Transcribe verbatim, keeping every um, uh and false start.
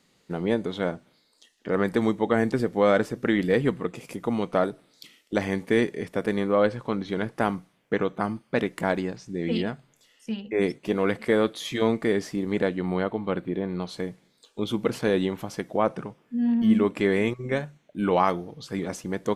O sea, realmente muy poca gente se puede dar ese privilegio porque es que como tal la gente está teniendo a veces condiciones tan, pero tan precarias de Sí, vida sí, que, que no les queda opción que decir, mira, yo me voy a convertir en, no sé, un Super Saiyajin fase cuatro y ujú, lo que venga, lo hago. O sea, así me toque